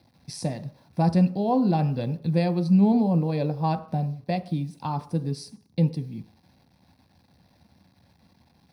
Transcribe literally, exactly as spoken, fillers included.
said that in all London there was no more loyal heart than Becky's after this interview.